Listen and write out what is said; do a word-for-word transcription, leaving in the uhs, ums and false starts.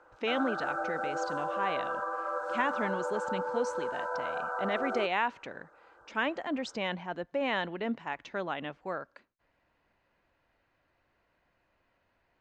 family doctor based in Ohio. Catherine was listening closely that day, and every day after, trying to understand how the ban would impact her line of work.